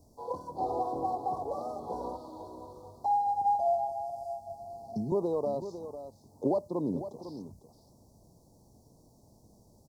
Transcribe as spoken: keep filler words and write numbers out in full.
Nueve horas, cuatro minutos.